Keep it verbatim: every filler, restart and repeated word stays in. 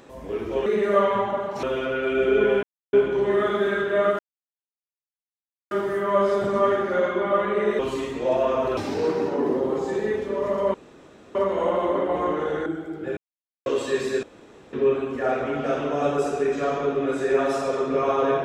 Chiar mintea nu poate să te ceapă Dumnezeiasca lucrare.